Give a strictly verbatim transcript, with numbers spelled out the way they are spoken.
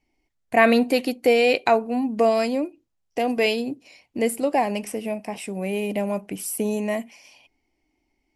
Pra mim tem que ter algum banho também nesse lugar, nem que seja uma cachoeira, uma piscina.